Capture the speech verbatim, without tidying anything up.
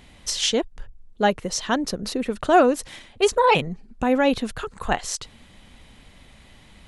This ship, like this handsome suit of clothes, is mine by right of conquest.